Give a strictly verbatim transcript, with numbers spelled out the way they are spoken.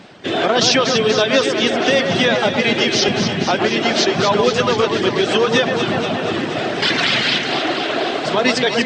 Расчетливый навес Интекки, опередивший, опередивший Колодина в этом эпизоде. Смотрите, какие